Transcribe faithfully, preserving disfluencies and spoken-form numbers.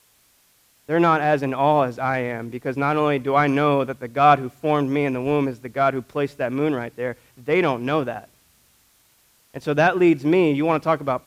They're not as in awe as I am, because not only do I know that the God who formed me in the womb is the God who placed that moon right there, they don't know that. And so that leads me, you want to talk about